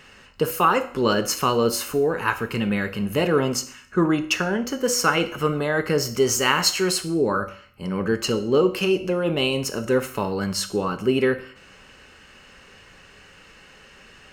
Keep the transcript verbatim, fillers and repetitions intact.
The Five Bloods follows four African American veterans who return to the site of America's disastrous war in order to locate the remains of their fallen squad leader.